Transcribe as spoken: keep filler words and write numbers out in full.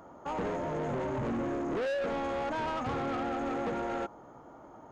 We're on our